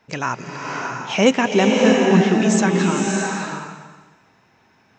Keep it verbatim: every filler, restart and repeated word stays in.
geladen. Helga Lemke und Luisa Kran.